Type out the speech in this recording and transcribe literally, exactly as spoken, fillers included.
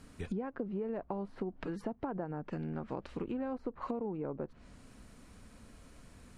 Jak wiele osób zapada na ten nowotwór? Ile osób choruje obecnie?